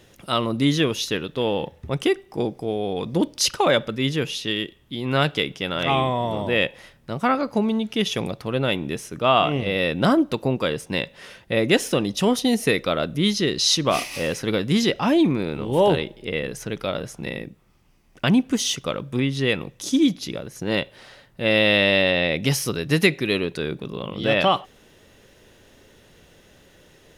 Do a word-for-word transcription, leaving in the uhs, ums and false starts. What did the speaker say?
あの ディージェー をしてると、まあ、結構こうどっちかはやっぱ ディージェー をしていなきゃいけないのでなかなかコミュニケーションが取れないんですが、うんえー、なんと今回ですね、えー、ゲストに超新星から ディージェー 芝、えー、それから ディージェー アイムのふたり、えー、それからですねアニプッシュから ブイジェー のキイチがですね、えー、ゲストで出てくれるということなので